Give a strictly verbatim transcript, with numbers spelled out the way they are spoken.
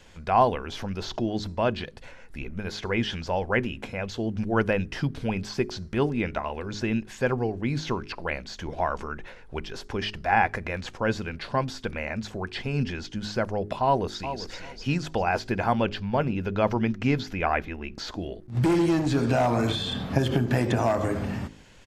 dollars from the school's budget. The administration's already canceled more than two point six billion dollars in federal research grants to Harvard, which has pushed back against President Trump's demands for changes to several policies. policies. He's blasted how much money the government gives the Ivy League school. Billions of dollars has been paid to Harvard.